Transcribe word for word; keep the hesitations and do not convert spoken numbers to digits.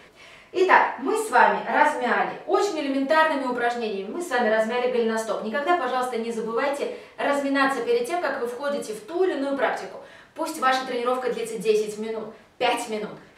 Итак, мы с вами размяли очень элементарными упражнениями. Мы с вами размяли голеностоп. Никогда, пожалуйста, не забывайте разминаться перед тем, как вы входите в ту или иную практику. Пусть ваша тренировка длится десять минут, пять минут,